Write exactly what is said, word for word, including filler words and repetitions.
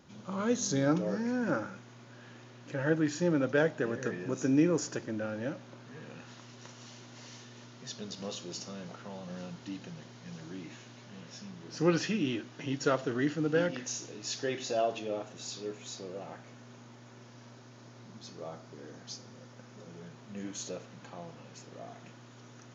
Oh, I see him. Dark. Yeah. You can hardly see him in the back there, there with the with the needles sticking down. Yeah. Yeah. He spends most of his time crawling around deep in the in the reef. So what does he eat? He eats off the reef in the back? He, eats, he scrapes algae off the surface of the rock. He's a rock bear or something. New stuff can colonize the rock.